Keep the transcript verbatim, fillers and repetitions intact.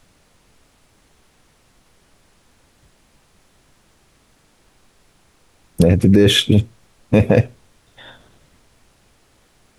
né? Tu deixa.